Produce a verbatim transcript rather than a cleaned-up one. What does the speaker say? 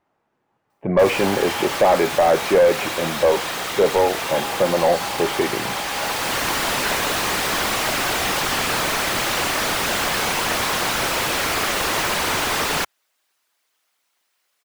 The motion is decided by a judge in both civil and criminal proceedings.